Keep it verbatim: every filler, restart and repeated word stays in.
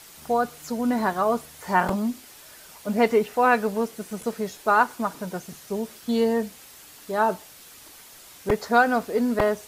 Komfortzone herauszerren. Und hätte ich vorher gewusst, dass es so viel Spaß macht und dass es so viel, ja, Return of Invest